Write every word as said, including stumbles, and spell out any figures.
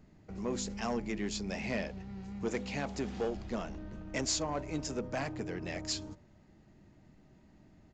most alligators in the head with a captive bolt gun and sawed into the back of their necks